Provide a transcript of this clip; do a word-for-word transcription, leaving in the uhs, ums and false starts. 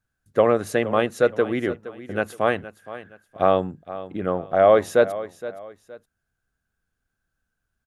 don't have the same mindset that we do, and that's fine. Um, you know, I always said,